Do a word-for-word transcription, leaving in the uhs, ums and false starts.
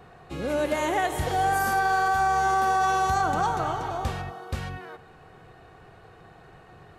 그래서